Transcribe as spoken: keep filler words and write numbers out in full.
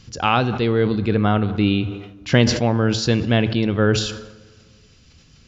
It's odd that they were able to get him out of the Transformers Cinematic Universe